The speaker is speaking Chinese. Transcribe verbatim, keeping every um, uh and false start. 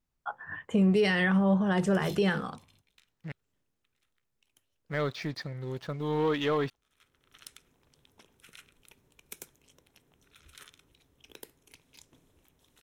停电，然后后来就来电了。没有去成都，成都也有